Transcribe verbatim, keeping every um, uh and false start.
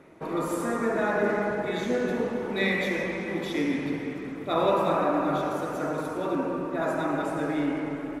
Kroz sebe dalje i žrtvu neće učiniti. Pa otvaramo naša srca Gospodinu. Ja znam da ste vi